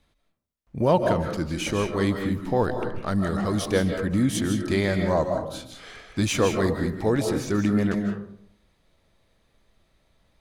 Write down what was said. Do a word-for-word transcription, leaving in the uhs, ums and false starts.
Welcome to the Shortwave Report. I'm your host and producer, Dan Roberts. The Shortwave Report is a thirty minute